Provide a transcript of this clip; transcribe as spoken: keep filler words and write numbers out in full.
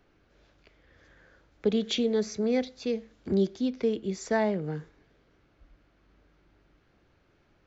причина смерти никиты исаева